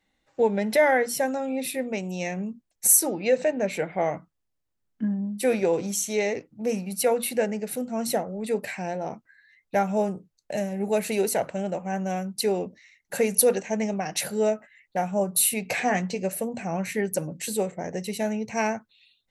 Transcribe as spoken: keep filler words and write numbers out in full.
我们这儿相当于是每年四五月份的时候，嗯，就有一些位于郊区的那个蜂糖小屋就开了，然后，嗯、如果是有小朋友的话呢，就可以坐着他那个马车，然后去看这个蜂糖是怎么制作出来的，就相当于它。